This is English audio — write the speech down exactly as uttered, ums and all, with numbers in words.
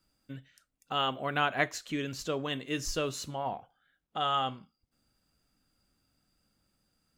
um, or not execute and still win is so small. Um,